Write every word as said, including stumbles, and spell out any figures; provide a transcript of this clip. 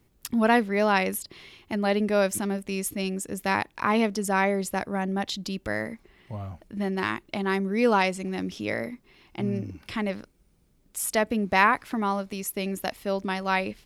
what I've realized in letting go of some of these things is that I have desires that run much deeper wow. than that. And I'm realizing them here and mm. kind of stepping back from all of these things that filled my life